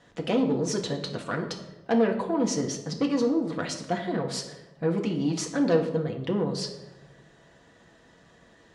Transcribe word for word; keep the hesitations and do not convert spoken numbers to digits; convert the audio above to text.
The gables are turned to the front, and there are cornices as big as all the rest of the house, over the eaves and over the main doors.